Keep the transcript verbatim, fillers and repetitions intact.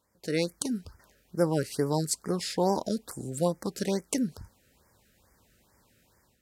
treken. Det var ikke vanskelig å se at hun var på treken.